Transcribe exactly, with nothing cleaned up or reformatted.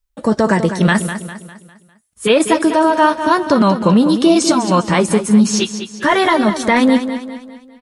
ことができます。制作側がファンとのコミュニケーションを大切にし、彼らの期待に